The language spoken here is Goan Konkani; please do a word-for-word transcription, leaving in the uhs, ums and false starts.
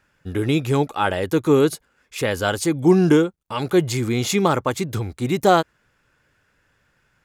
येवजणी घेवंक आडायतकच शेजराचे गुंड आमकां जिवेशीं मारपाची धमकी दितात.